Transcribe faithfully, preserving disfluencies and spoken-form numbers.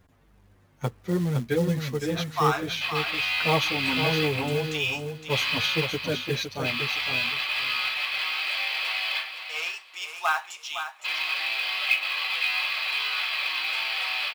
A permanent building for this purpose, Castle Memorial Hall, was constructed at this time. A, B flat, G.